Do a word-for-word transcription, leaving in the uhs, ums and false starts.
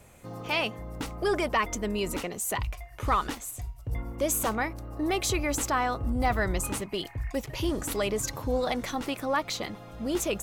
Hey, we'll get back to the music in a sec, promise. This summer, make sure your style never misses a beat with Pink's latest cool and comfy collection. We take